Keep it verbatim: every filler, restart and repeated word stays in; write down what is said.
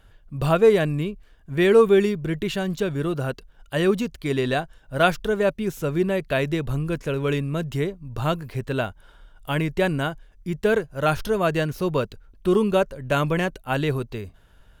भावे यांनी वेळोवेळी ब्रिटिशांच्या विरोधात आयोजित केलेल्या राष्ट्रव्यापी सविनय कायदेभंग चळवळींमध्ये भाग घेतला आणि त्यांना इतर राष्ट्रवाद्यांसोबत तुरुंगात डांबण्यात आले होते.